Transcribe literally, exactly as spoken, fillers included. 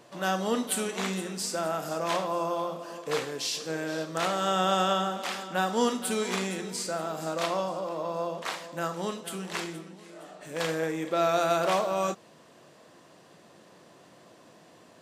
نمون تو این صحرا عشق من، نمون تو این صحرا، نمون تو این هی برات.